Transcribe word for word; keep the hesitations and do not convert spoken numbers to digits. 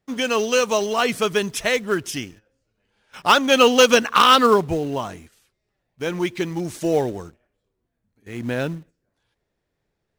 I'm going to live a life of integrity. I'm going to live an honorable life. Then we can move forward. Amen.